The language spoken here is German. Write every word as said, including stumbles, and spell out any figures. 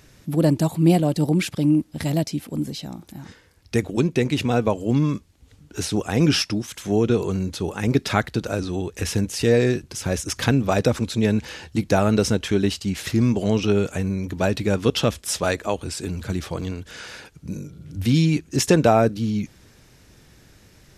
wo dann doch mehr Leute rumspringen, relativ unsicher. Ja. Der Grund, denke ich mal, warum es so eingestuft wurde und so eingetaktet, also essentiell, das heißt, es kann weiter funktionieren, liegt daran, dass natürlich die Filmbranche ein gewaltiger Wirtschaftszweig auch ist in Kalifornien. Wie ist denn da die